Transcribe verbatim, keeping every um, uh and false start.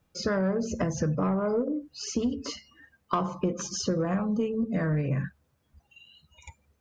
serves as a borough seat of its surrounding area.